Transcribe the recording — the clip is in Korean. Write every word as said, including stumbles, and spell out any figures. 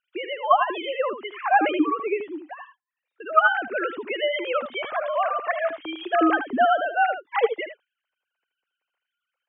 이제 어디 일이 없이 사람의 힘이 되겠습니까? 그동안 별로 좋게 되는 일 없이 하루하루 살려없이 이런 맛이 나오다가 아 이제